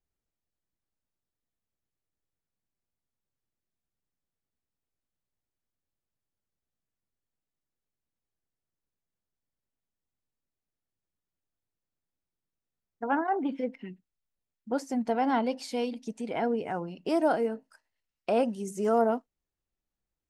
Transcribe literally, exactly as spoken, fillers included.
طب انا عندي فكرة. بص، انت بان عليك شايل كتير قوي قوي، ايه رأيك اجي زيارة